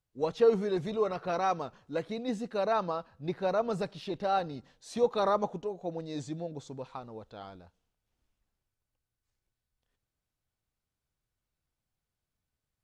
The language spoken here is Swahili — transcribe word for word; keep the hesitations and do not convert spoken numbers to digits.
Wachawi vile vile wana karama, lakini hizi karama ni karama za kishetani, sio karama kutoka kwa Mwenyezi Mungu Subhanahu wa Ta'ala.